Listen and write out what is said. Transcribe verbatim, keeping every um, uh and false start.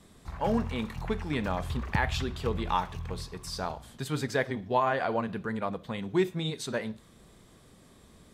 own ink quickly enough can actually kill the octopus itself. This was exactly why I wanted to bring it on the plane with me, so that in